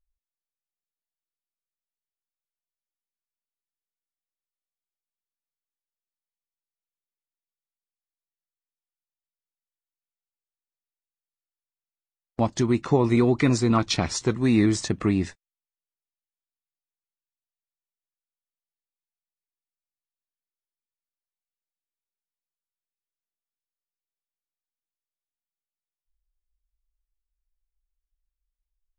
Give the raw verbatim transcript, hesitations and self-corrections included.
What do we call the organs in our chest that we use to breathe?